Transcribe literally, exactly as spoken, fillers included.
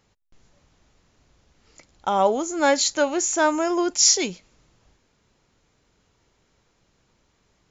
а узнать что вы самый лучший